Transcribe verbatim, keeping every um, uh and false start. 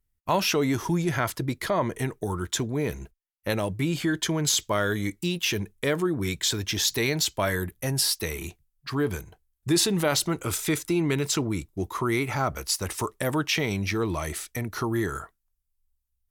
I'll show you who you have to become in order to win, and I'll be here to inspire you each and every week so that you stay inspired and stay driven. This investment of fifteen minutes a week will create habits that forever change your life and career.